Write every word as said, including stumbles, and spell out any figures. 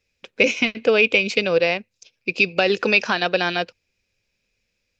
पे तो वही टेंशन हो रहा है, क्योंकि बल्क में खाना बनाना